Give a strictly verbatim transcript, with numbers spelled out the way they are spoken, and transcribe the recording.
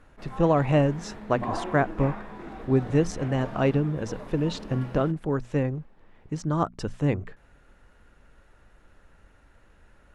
to fill our heads, like a scrapbook, with this and that item as a finished and done-for thing, is not to think.